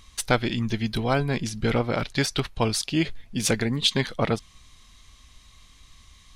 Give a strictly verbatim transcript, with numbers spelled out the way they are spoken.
wystawy indywidualne i zbiorowe artystów polskich i zagranicznych oraz